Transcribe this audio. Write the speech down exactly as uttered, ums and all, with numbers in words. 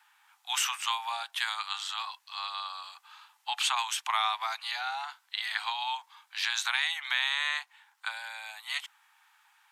usudzovať z e, obsahu správania jeho, že zrejme e, niečo